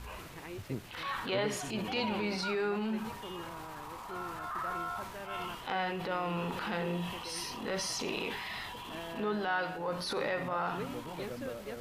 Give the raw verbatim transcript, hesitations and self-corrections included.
Yes, it did resume, and um, can let's see, no lag whatsoever.